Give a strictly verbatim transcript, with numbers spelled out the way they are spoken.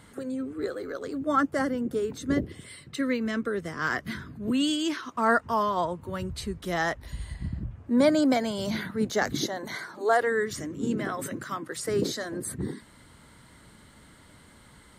when you really, really want that engagement, to remember that we are all going to get many, many rejection letters and emails and conversations.